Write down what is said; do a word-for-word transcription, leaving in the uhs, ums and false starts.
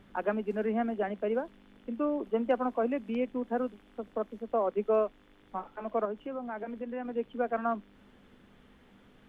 आगामी दिन में आम जापर किंतु जमी आप कहले बीए टू ठार प्रतिशत अधिक संख्याक रही आगामी दिन में आम देखा कारण